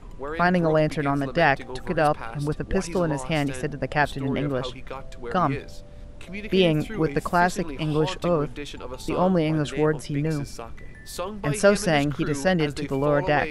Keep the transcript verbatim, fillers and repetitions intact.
Finding a lantern on the deck, took it up, and with a pistol in his hand, he said to the captain in English, "Come." Being, with the classic English oath, the only English words he knew. And so saying, he descended to the lower deck.